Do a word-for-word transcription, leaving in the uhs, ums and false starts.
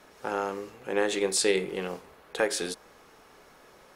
Um, and as you can see, you know, Texas